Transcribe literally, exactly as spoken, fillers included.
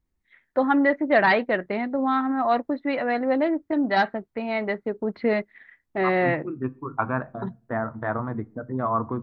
तो हम जैसे चढ़ाई करते हैं तो वहाँ हमें और कुछ भी अवेलेबल है जिससे हम जा सकते हैं, जैसे कुछ हाँ आ, बिल्कुल बिल्कुल, अगर अ, पैर, पैरों में दिक्कत है या और कोई